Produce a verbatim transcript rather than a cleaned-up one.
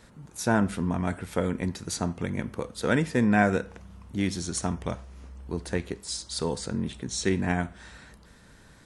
sound from my microphone into the sampling input. So anything now that uses a sampler will take its source, and you can see now